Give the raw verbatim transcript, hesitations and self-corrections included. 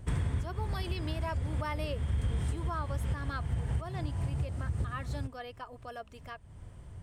जब मैले मेरा बुबाले युवा अवस्थामा फुटबल अनि क्रिकेटमा आर्जन गरेका उपलब्धिका